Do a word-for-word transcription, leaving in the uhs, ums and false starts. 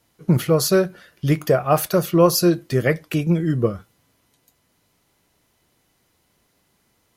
Die Rückenflosse liegt der Afterflosse direkt gegenüber.